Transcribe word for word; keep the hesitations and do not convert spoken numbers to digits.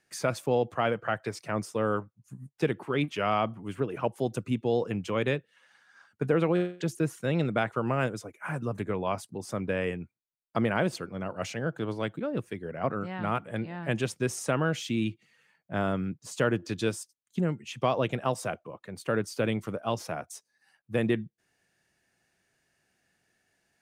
successful private practice counselor, did a great job, was really helpful to people, enjoyed it. But there was always just this thing in the back of her mind. It was like, I'd love to go to law school someday. And I mean, I was certainly not rushing her because it was like, well, you'll figure it out or yeah, not. And yeah. and just this summer, she um, started to just, you know, she bought like an LSAT book and started studying for the LSATs. Then did